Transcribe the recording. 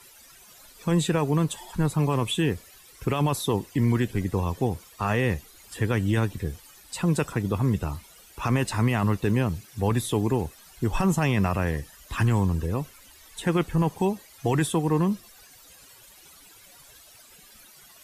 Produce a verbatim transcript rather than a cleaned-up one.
현실하고는 전혀 상관없이 드라마 속 인물이 되기도 하고 아예 제가 이야기를 창작하기도 합니다. 밤에 잠이 안 올 때면 머릿속으로 이 환상의 나라에 다녀오는데요. 책을 펴놓고 머릿속으로는